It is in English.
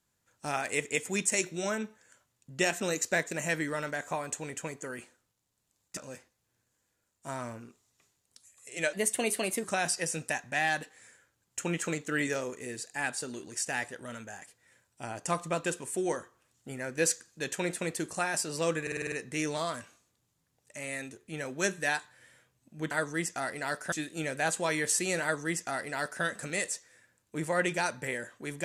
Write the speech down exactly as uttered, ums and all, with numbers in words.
Uh, if, if we take one, definitely expecting a heavy running back haul in twenty twenty-three. Definitely. Um, you know, this twenty twenty-two class isn't that bad. twenty twenty-three, though, is absolutely stacked at running back. Uh, talked about this before. You know, this the twenty twenty-two class is loaded at D-line. And, you know, with that, with our, our, in our current, you know, that's why you're seeing our, our, in our current commits. We've already got Bear. We've got